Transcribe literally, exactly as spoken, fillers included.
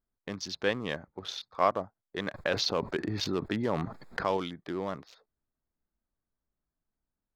En Hispania Ostrata en Acerbium Cauliduans.